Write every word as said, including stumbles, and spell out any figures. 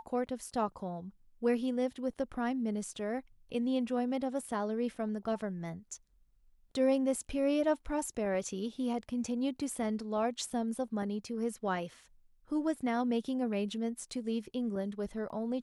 court of Stockholm, where he lived with the Prime Minister in the enjoyment of a salary from the government. During this period of prosperity, he had continued to send large sums of money to his wife, who was now making arrangements to leave England with her only